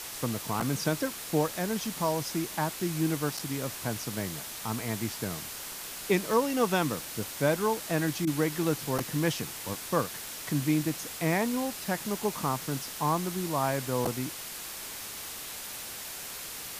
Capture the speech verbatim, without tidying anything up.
From the Kleinman Center for Energy Policy at the University of Pennsylvania, I'm Andy Stone. In early November, the Federal Energy Regulatory Commission, or FERC, convened its annual technical conference on the reliability